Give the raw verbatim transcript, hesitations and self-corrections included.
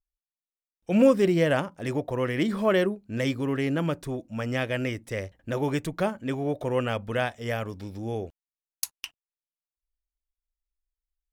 Ũmũthĩ rĩera rĩgũkorwo rĩrĩ ihoreru na igũrũ rĩna matu manyaganĩte, na gũgĩtuka nĩ gũgũkorwo na mbura ya rũthuthuũ.